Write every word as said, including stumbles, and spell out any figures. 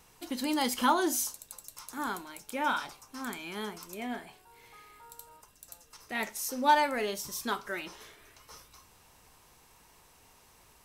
between those colors. Oh my god. Oh yeah, yeah. That's whatever it is, it's not green.